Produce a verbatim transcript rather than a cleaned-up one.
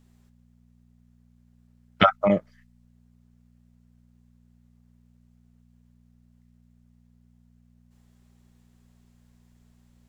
أها.